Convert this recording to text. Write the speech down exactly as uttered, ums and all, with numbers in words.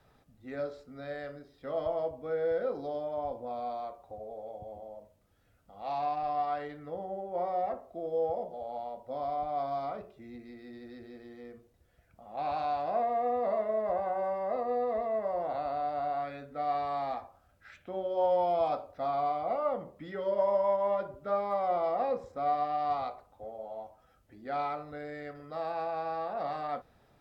Десным все было вако, ай ну ако баки, ай да что там пьет да садко пьяным на